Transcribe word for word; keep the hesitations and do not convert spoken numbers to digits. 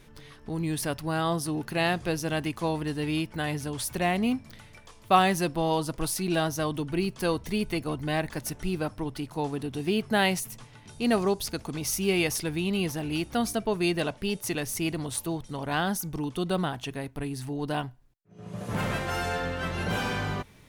V New South Walesu ukrepe zaradi covid devetnajst zaostreni. Pfizer bo zaprosila za odobritev tretjega odmerka cepiva proti covid devetnajst in Evropska komisija je Sloveniji za letos napovedala pet cela sedem odstotno rast bruto domačega proizvoda.